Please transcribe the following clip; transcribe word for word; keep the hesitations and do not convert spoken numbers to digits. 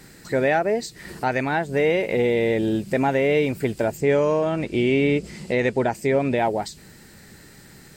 de aves, además de eh, el tema de infiltración y eh, depuración de aguas.